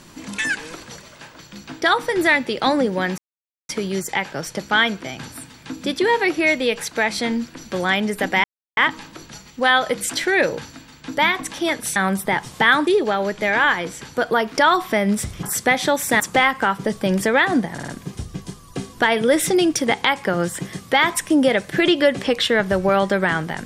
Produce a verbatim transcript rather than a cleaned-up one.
Dolphins aren't the only ones who use echoes to find things. Did you ever hear the expression, blind as a bat? Well, it's true. Bats can't sounds that bounce well with their eyes, but like dolphins, special sounds back off the things around them. By listening to the echoes, bats can get a pretty good picture of the world around them.